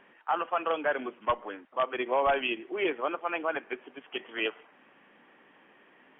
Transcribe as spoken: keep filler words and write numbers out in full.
anofanira kunge ari muzimbabweans vabereki vavo vaviri uyezve vanofanira kunge vane birth certificate refu.